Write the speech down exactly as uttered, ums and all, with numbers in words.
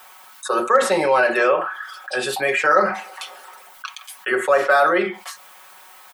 So the first thing you want to do is just make sure that your flight battery